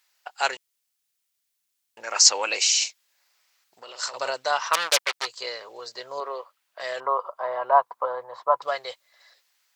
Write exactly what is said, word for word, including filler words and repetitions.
رسولی شي. بله خبره دا هم ده په دې کې اوس د نورو ایالو ایالاتو په نسبت باندې